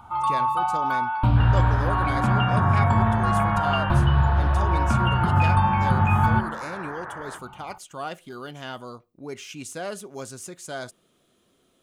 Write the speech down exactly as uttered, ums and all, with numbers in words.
Jennifer Tillman, local organizer of Have Hope Toys for Tots. And Tillman's here to recap their third annual Toys for Tots drive here in Havre, which she says was a success.